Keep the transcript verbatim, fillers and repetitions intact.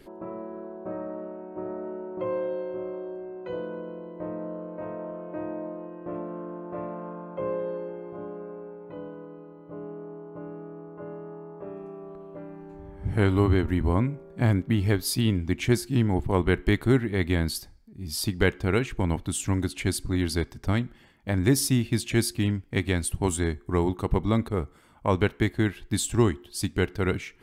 Hello everyone, and we have seen the chess game of Albert Becker against Sigbert Tarrasch, one of the strongest chess players at the time. And let's see his chess game against Jose Raul Capablanca. Albert Becker destroyed Sigbert Tarrasch.